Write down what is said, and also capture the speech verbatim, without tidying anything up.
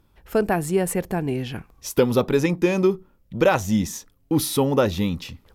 Fantasia sertaneja. Estamos apresentando Brasis, o som da gente.